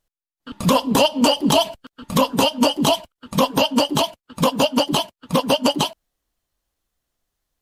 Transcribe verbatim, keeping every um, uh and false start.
go go go go go go go go go go go go go go go go